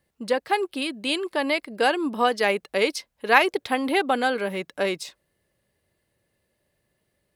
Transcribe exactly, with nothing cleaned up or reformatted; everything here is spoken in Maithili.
जखन कि दिन कनेक गर्म भऽ जाइत अछि, राति ठण्ढे बनल रहैत अछि।